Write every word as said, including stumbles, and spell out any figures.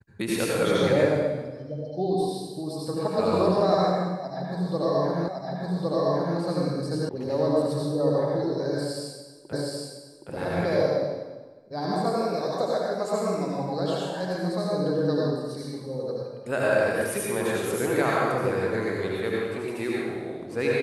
مفيش اكتر من كده. كوس كوس. انت بتحب الخضار بقى؟ انا بحب الخضار قوي، بحب الخضار قوي، بحب مثلا البسله واللي هو الفاصوليا، وبحب القلقاس بس. بحب يعني مثلا اكتر اكل مثلا ما باكلهاش في حياتي مثلا الرنجة والفسيخ والجو ده. لا الفسيخ ماشي، بس الرنجة عامة هي حاجة جميلة، فيها بروتين كتير وزي